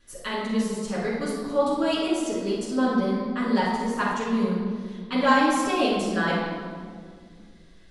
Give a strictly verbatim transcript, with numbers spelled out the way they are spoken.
and Missus Tebrick was called away instantly to London and left this afternoon, and I am staying tonight.